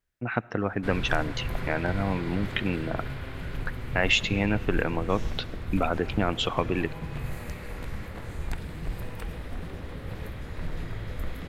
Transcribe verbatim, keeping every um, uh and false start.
أنا حتى الواحد ده مش عندي، يعني أنا ممكن عشتي هنا في الإمارات بعدتني عن صحابي اللي